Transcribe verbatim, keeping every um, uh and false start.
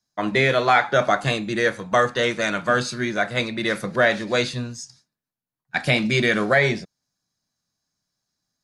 I'm dead or locked up. I can't be there for birthdays, anniversaries. I can't be there for graduations. I can't be there to raise them.